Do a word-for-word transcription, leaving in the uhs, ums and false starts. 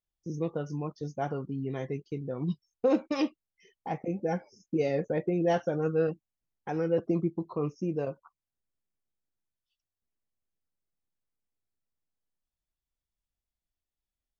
It's not as much as that of the United Kingdom. I think that's yes, I think that's another another thing people consider.